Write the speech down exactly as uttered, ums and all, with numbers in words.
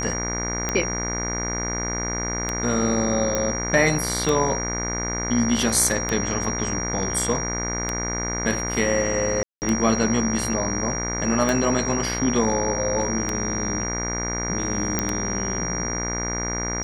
sette. Sì. Uh, penso il diciassette, mi sono fatto sul polso, perché riguarda il mio bisnonno e non avendolo mai conosciuto mi, mi,